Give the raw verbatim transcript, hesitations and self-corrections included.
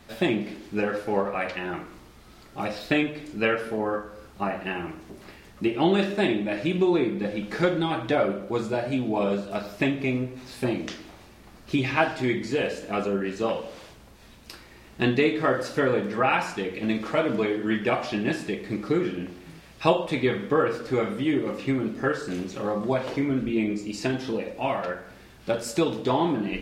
think, therefore I am. I think, therefore I am. The only thing that he believed that he could not doubt was that he was a thinking thing. He had to exist as a result. And Descartes' fairly drastic and incredibly reductionistic conclusion helped to give birth to a view of human persons, or of what human beings essentially are, that still dominates